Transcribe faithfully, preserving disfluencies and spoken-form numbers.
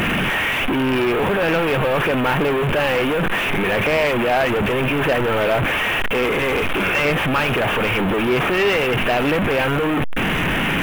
y uno de los videojuegos que más le gusta a ellos, mira que ya, ya tienen quince años, ¿verdad? Eh, eh, es Minecraft, por ejemplo, y ese de estarle pegando un